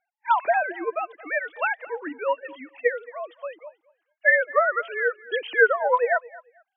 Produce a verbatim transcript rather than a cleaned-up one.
I'll tell you about the tremendous lack of a rebuild this U K year on cycle. And privacy is this year's only